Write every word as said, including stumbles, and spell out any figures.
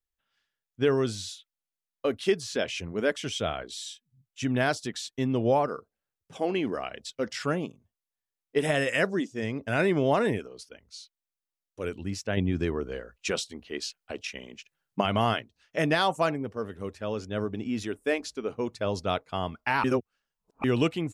There was a kids session with exercise, gymnastics in the water, pony rides, a train. It had everything, and I didn't even want any of those things. But at least I knew they were there, just in case I changed my mind. And now finding the perfect hotel has never been easier, thanks to the Hotels dot com app. You're looking